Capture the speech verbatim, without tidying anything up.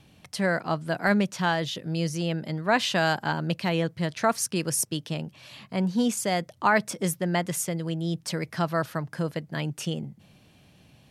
of the Hermitage Museum in Russia, uh, Mikhail Petrovsky, was speaking, and he said, art is the medicine we need to recover from COVID nineteen.